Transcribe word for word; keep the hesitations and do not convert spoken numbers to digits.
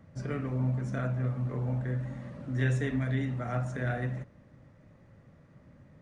दूसरे लोगों के साथ जो हम लोगों के जैसे मरीज बाहर से आए थे